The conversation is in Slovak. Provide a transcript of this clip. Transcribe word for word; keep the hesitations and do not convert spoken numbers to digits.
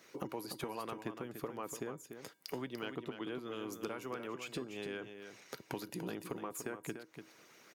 a pozisťovala nám tieto informácie. Uvidíme, ako to bude. Zdražovanie určite nie je pozitívna informácia, keď